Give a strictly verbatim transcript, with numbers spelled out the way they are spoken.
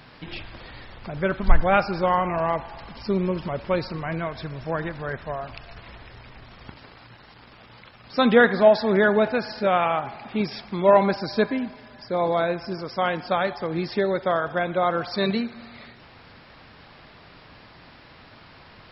I better put my glasses on or I'll soon lose my place in my notes here before I get very far. Son Derek is also here with us. Uh, he's from Laurel, Mississippi, so uh, this is a signed site, so he's here with our granddaughter Cindy.